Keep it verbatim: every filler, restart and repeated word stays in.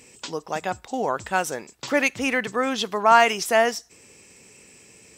look like a poor cousin. Critic Peter DeBruge of Variety says,